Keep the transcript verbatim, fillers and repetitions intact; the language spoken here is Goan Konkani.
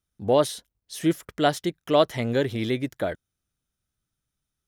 बॉस, स्विफ्ट प्लास्टीक क्लॉथ हँगर हीं लेगीत काड.